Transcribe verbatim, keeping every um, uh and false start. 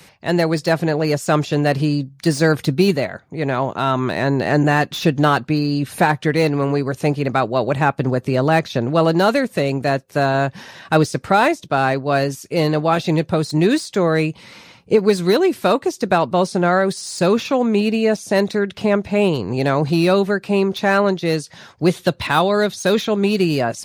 And there was definitely assumption that he deserved to be there, you know, um, and, and that should not be factored in when we were thinking about what would happen with the election. Well, another thing that uh, I was surprised by was in a Washington Post news story, it was really focused about Bolsonaro's social media-centered campaign. You know, he overcame challenges with the power of social media,